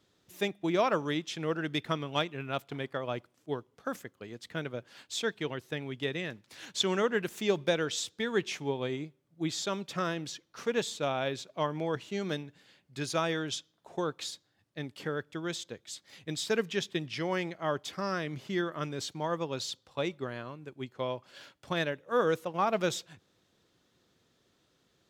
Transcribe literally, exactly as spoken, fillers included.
think we ought to reach in order to become enlightened enough to make our life work perfectly. It's kind of a circular thing we get in. So in order to feel better spiritually, we sometimes criticize our more human desires, quirks, and characteristics. Instead of just enjoying our time here on this marvelous playground that we call planet Earth, a lot of us